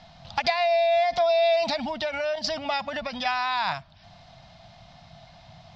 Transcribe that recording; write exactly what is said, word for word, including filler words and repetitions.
อาจารย์ตัวเองท่านผู้เจริญซึ่งมาด้วยปัญญา